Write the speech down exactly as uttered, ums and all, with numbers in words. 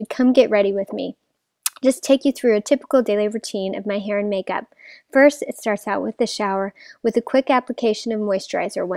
come get ready with me. Just take you through a typical daily routine of my hair and makeup. First, it starts out with the shower with a quick application of moisturizer.